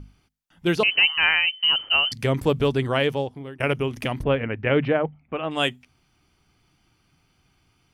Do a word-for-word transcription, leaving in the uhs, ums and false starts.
There's also Gunpla building rival who learned how to build Gunpla in a dojo. But unlike